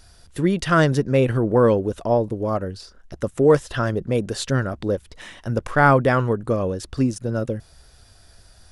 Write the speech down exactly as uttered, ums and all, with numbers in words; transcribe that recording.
Three times it made her whirl with all the waters. At the fourth time it made the stern uplift, and the prow downward go, as pleased another.